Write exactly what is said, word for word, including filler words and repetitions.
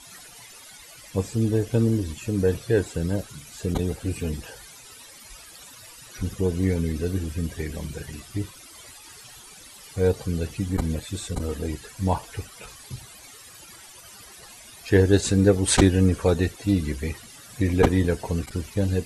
Aslında Efendimiz için belki her sene sene yok hüzündü. Çünkü o bu yönüyle bir hüzün peygamberiydi. Hayatındaki gülmesi sınırlıydı, mahduttu. Çehresinde bu seyrin ifade ettiği gibi birileriyle konuşurken hep